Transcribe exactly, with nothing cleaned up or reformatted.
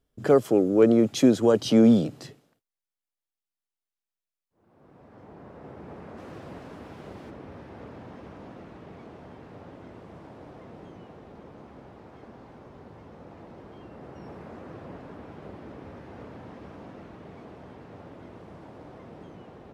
Careful when you choose what you eat.